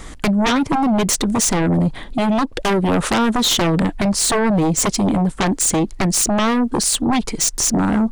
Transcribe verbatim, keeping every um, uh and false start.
and right in the midst of the ceremony you looked over your father's shoulder and saw me sitting in the front seat and smiled the sweetest smile.